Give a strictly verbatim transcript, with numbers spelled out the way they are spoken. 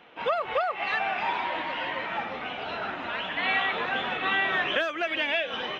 ஏ உள்ள போய்டாங்க.